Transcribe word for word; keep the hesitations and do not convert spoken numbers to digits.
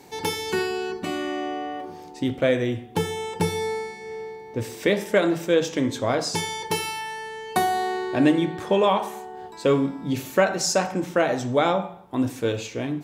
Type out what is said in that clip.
So you play the the fifth fret on the first string twice, and then you pull off, so you fret the second fret as well on the first string,